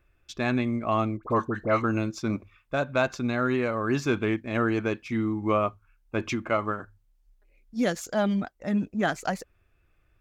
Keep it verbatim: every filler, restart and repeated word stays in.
standing on corporate governance, and that that's an area, or is it an area that you uh, that you cover? Yes, um, and yes, I